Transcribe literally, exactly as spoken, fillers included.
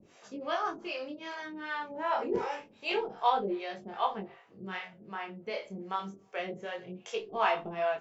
you won't pick me lah. Well, you know, you know all the years right all my my my dad's and mum's present and cake all I buy one